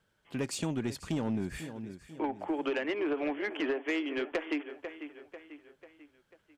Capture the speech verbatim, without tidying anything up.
L'action de l'esprit en eux. Au cours de l'année, nous avons vu qu'ils avaient une persécution.